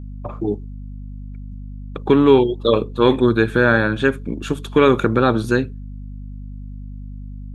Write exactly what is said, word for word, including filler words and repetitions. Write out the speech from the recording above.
مفهوم. كله ت- توجه دفاعي يعني. شايف شفت كولر كان بيلعب ازاي.